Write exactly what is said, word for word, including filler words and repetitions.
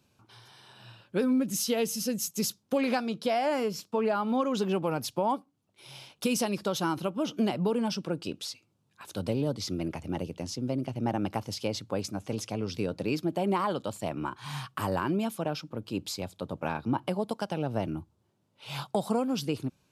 με τις σχέσεις, τις πολυγαμικές, πολυαμόρους, δεν ξέρω πώς να τις πω, και είσαι ανοιχτός άνθρωπος, ναι, μπορεί να σου προκύψει. Αυτό δεν λέω ότι συμβαίνει κάθε μέρα, γιατί αν συμβαίνει κάθε μέρα με κάθε σχέση που έχεις να θέλεις κι άλλους δύο-τρεις, μετά είναι άλλο το θέμα. Αλλά αν μια φορά σου προκύψει αυτό το πράγμα, εγώ το καταλαβαίνω. Ο χρόνος δείχνει.